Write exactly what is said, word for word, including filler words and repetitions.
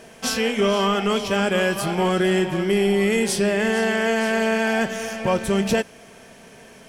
چی و نوکرت مرید میشه با تو که